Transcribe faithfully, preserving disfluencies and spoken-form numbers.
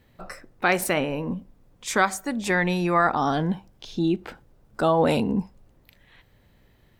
by saying, trust the journey you are on, keep going.